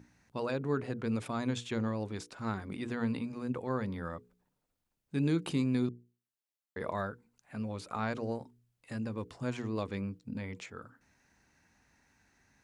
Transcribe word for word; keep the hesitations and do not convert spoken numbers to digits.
While Edward had been the finest general of his time, either in England or in Europe, the new king knew art and was idle and of a pleasure-loving nature.